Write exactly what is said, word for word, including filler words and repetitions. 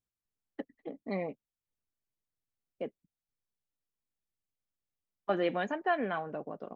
응. 그- 맞아, 이번에 삼 편 나온다고 하더라고.